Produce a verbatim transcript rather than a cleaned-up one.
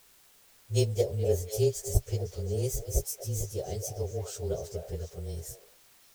Neben der Universität des Peloponnes ist diese die einzige Hochschule auf dem Peloponnes.